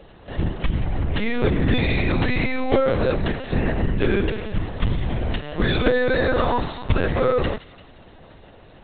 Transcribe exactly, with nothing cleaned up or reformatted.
You think we were the pretenders? We laid it on slipper.